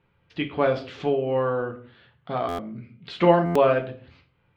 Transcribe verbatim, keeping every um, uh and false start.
quest for um, Stormblood